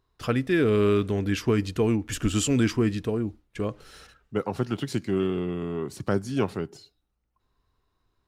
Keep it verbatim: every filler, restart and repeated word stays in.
euh, dans des choix éditoriaux, puisque ce sont des choix éditoriaux, tu vois. Ben, en fait, le truc, c'est que c'est pas dit, en fait.